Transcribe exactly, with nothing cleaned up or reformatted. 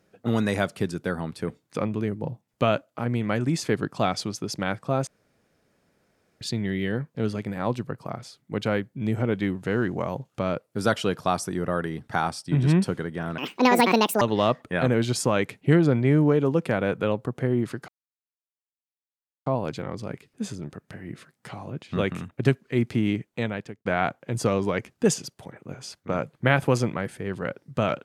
And when they have kids at their home too. It's unbelievable. But I mean, my least favorite class was this math class. Senior year, it was like an algebra class, which I knew how to do very well, but it was actually a class that you had already passed. You mm-hmm. just took it again. And it was like the next level up. Yeah. And it was just like, here's a new way to look at it that'll prepare you for college. And I was like, this doesn't prepare you for college. Mm-hmm. Like I took A P and I took that. And so I was like, this is pointless. But math wasn't my favorite, but